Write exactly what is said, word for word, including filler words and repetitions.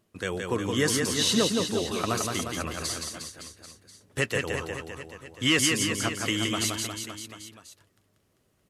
で起こるイエスの死のことを話していたのです。ペテロはイエスに向かって言いました。